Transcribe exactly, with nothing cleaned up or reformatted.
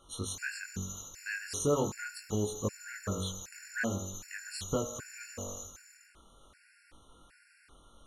settled principles of friends and respect.